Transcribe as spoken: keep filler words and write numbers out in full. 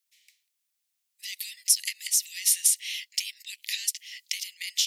Willkommen zu M S Voices, dem Podcast, der den Menschen